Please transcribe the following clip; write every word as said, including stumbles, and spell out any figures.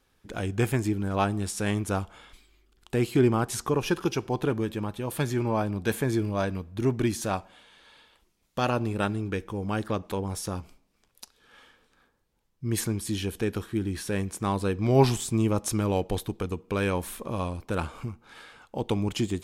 aj defenzívnej line Saints a v tej chvíli máte skoro všetko, čo potrebujete. Máte ofenzívnu lineu, defenzívnu lineu, Drew Breesa, parádnych running backov, Michaela Thomasa. Myslím si, že v tejto chvíli Saints naozaj môžu snívať smelo o postupe do playoff, uh, teda o tom určite